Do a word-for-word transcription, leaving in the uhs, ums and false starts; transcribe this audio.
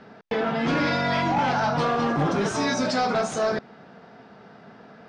Não preciso te abraçar.